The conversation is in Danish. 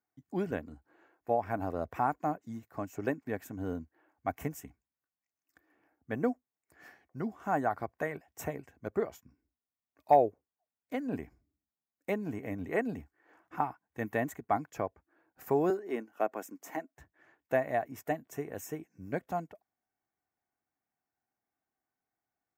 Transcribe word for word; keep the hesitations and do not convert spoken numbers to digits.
i udlandet, hvor han har været partner i konsulentvirksomheden McKinsey. Men nu, nu har Jakob Dahl talt med Børsen. Og endelig, endelig, endelig, endelig har den danske banktop fået en repræsentant, der er i stand til at se nøgternt